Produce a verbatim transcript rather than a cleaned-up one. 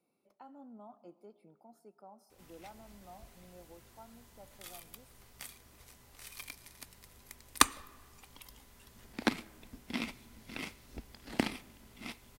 Cet amendement était une conséquence de l'amendement numéro trois mille quatre-vingt-dix.